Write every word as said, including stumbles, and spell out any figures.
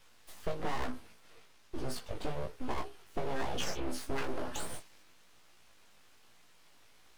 figure distributed by Federation's members.